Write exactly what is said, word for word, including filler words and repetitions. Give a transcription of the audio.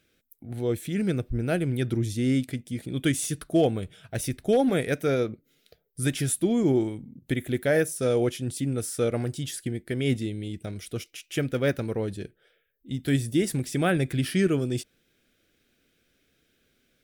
в фильме напоминали мне друзей каких-нибудь, ну, то есть ситкомы. А ситкомы — это зачастую перекликается очень сильно с романтическими комедиями и там что, чем-то в этом роде. И то есть здесь максимально клишированный